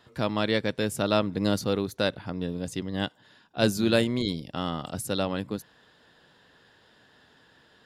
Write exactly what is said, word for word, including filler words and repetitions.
Kak Maria kata salam dengar suara Ustaz. Alhamdulillah, terima kasih banyak. Az-Zulaimi, uh, Assalamualaikum.